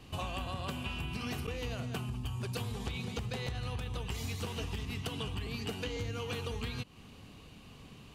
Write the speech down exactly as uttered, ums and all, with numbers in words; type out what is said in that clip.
Do it well, but don't ring the bell. Oh, don't ring it, don't hit it, don't ring the bell. Oh, don't ring it.